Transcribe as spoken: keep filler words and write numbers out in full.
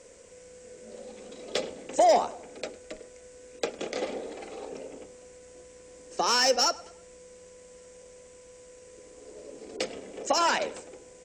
Four. Five up. Five.